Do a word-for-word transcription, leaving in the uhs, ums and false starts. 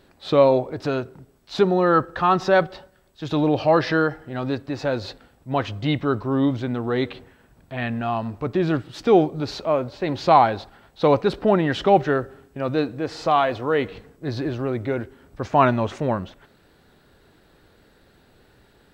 So it's a similar concept, it's just a little harsher. You know, this, this has much deeper grooves in the rake, and um, but these are still the uh, same size. So at this point in your sculpture, you know, th this size rake is, is really good for finding those forms.